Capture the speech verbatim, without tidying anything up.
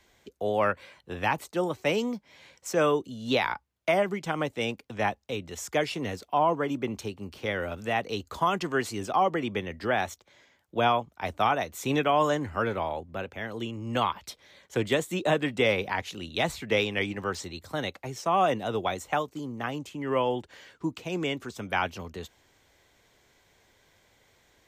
or that's still a thing. So yeah, every time I think that a discussion has already been taken care of, that a controversy has already been addressed, well, I thought I'd seen it all and heard it all, but apparently not. So just the other day, actually yesterday in our university clinic, I saw an otherwise healthy nineteen-year-old who came in for some vaginal discharge.